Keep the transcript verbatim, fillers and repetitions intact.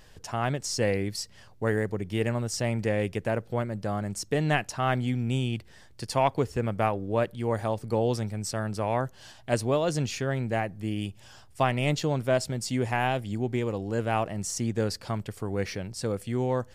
The time it saves, where you're able to get in on the same day, get that appointment done, and spend that time you need to talk with them about what your health goals and concerns are, as well as ensuring that the financial investments you have, you will be able to live out and see those come to fruition. So if you're